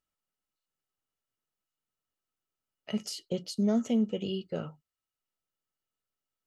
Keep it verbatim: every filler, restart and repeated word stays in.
It's it's nothing but ego.